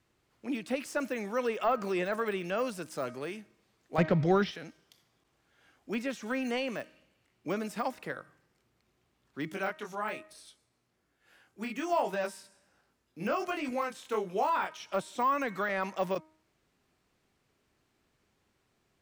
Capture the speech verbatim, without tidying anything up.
When you take something really ugly and everybody knows it's ugly, like abortion, we just rename it women's health care, reproductive rights. We do all this. Nobody wants to watch a sonogram of a